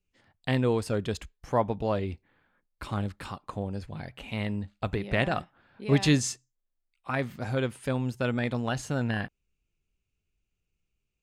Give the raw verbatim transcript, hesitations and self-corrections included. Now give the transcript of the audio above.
and also just probably kind of cut corners where I can a bit yeah. better, yeah. which is, I've heard of films that are made on less than that.